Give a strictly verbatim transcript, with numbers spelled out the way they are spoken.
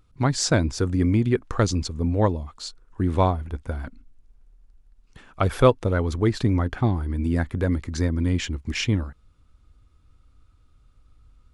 My sense of the immediate presence of the Morlocks revived at that. I felt that I was wasting my time in the academic examination of machinery.